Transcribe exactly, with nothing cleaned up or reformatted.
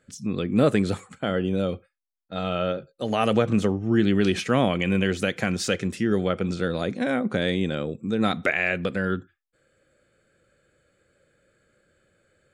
It's like nothing's overpowered, you know. Uh, a lot of weapons are really, really strong. And then there's that kind of second tier of weapons that are like, eh, okay, you know, they're not bad, but they're